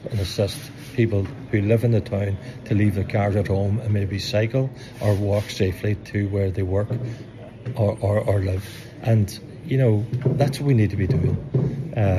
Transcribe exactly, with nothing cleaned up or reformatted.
and assist people who live in the town to leave their cars at home and maybe cycle or walk safely to where they work or, or, or live. And, you know, that's what we need to be doing. Uh,